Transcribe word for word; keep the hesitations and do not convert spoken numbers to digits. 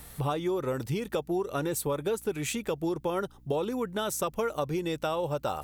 ભાઈઓ રણધીર કપૂર અને સ્વર્ગસ્થ રિષિ કપૂર પણ બોલિવૂડના સફળ અભિનેતાઓ હતા.